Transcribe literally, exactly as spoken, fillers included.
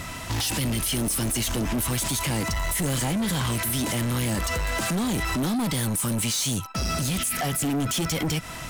Spendet vierundzwanzig Stunden Feuchtigkeit. Für reinere Haut wie erneuert. Neu, Normodern von Vichy. Jetzt als limitierte Entdeckung.